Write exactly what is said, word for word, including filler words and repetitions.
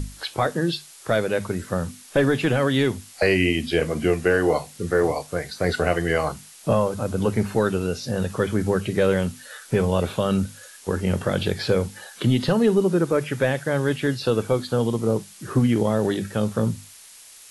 Partners, private equity firm. Hey, Richard, how are you? Hey, Jim. I'm doing very well. Doing very well. Thanks. Thanks for having me on. Oh, I've been looking forward to this. And, of course, we've worked together, and we have a lot of fun working on projects. So can you tell me a little bit about your background, Richard, so the folks know a little bit about who you are, where you've come from?